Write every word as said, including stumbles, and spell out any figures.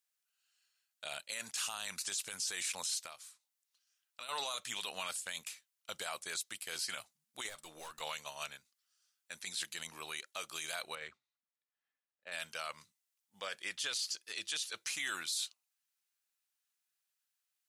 uh, end times dispensationalist stuff. And I know a lot of people don't want to think about this because, you know, we have the war going on and, and things are getting really ugly that way. And, um, but it just, it just appears